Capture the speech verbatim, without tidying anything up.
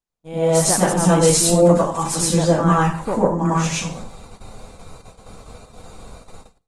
Yes, that was how they swore the officers at my court-martial.